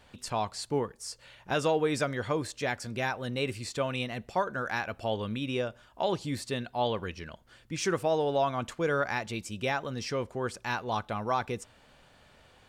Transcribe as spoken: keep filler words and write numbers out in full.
Talk Sports. As always, I'm your host, Jackson Gatlin, native Houstonian and partner at Apollo Media, all Houston, all original. Be sure to follow along on Twitter at J T Gatlin, the show, of course, at Locked On Rockets.